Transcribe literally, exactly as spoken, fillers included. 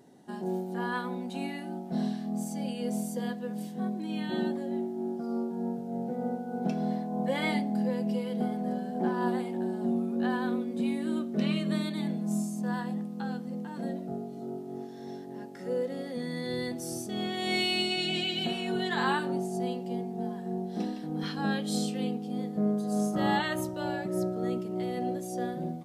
I found you, see you separate from the others, bent crooked in the light around you, breathing in the sight of the others. I couldn't say what I was thinking, my, my heart shrinking, just as sparks blinking in the sun.